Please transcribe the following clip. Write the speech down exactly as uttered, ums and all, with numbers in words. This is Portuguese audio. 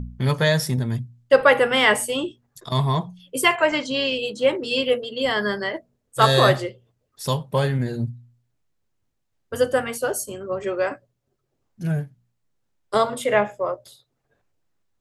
Meu pai é assim também. Teu pai também é assim? Aham. Isso é coisa de, de Emílio, Emiliana, né? Só É, pode. só pode mesmo. Mas eu também sou assim, não vou julgar. É. Amo tirar foto.